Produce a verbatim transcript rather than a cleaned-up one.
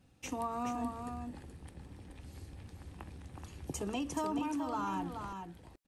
Tomato, Tomato marmalade. marmalade.